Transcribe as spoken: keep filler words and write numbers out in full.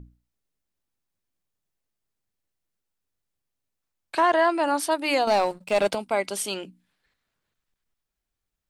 Caramba, eu não sabia, Léo, que era tão perto assim.